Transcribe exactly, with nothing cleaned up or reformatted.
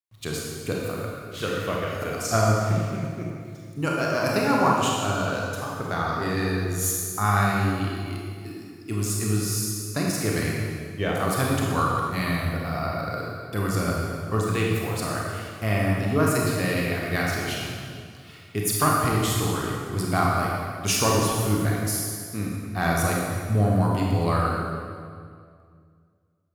just get the fuck up. Shut the fuck up. Yes. Um, no, a thing I want to uh, talk about is I. It was it was Thanksgiving. Yeah. I was heading to work, and uh, there was a or it was the day before, sorry, and the U S A Today at the gas station. Its front page story was about like the struggles of food banks, mm. as like more and more people are